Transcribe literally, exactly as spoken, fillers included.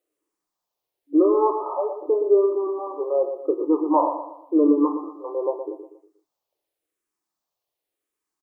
目は回転全然なんじゃないですけど、でもまあ、飲めます、飲めますよ。